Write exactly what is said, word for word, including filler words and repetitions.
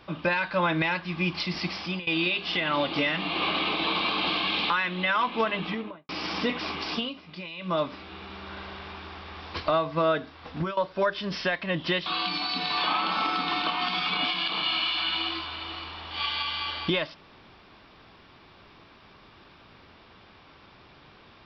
I'm back on my Matthew V two sixteen eighty-eight channel again. I am now going to do my sixteenth game of of uh, Wheel of Fortune second edition. Yes.